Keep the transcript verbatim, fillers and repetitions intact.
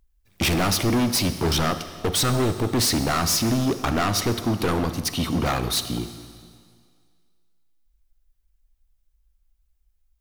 že následující pořad obsahuje popisy násilí a následků traumatických událostí.